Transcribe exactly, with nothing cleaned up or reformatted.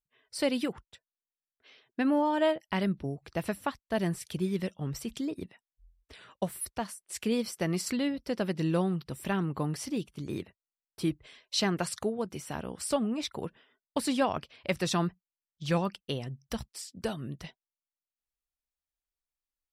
så är det gjort. Memoarer är en bok där författaren skriver om sitt liv. Oftast skrivs den i slutet av ett långt och framgångsrikt liv, typ kända skådisar och sångerskor, och så jag, eftersom jag är dödsdömd.